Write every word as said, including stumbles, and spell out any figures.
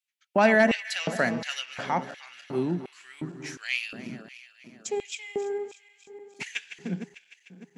While you're at it, tell a friend. Tell them hop on the Moo Crew train. Choo choo.